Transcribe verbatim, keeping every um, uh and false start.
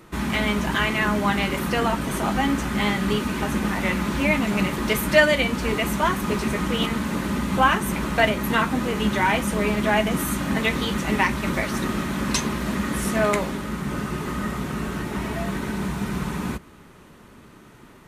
And I now want to distill off the solvent and leave the calcium hydride here, and I'm going to distill it into this flask, which is a clean flask, but it's not completely dry, so we're going to dry this under heat and vacuum first. So